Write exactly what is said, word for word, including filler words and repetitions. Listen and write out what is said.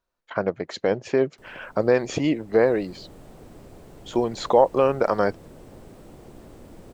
kind of expensive. And then see, it varies. So in Scotland, and I